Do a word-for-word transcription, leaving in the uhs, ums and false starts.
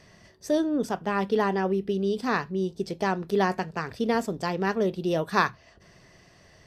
ซึ่งสัปดาห์กีฬานาวีปีนี้ค่ะมีกิจกรรมกีฬาต่างๆที่น่าสนใจมากเลยทีเดียวค่ะ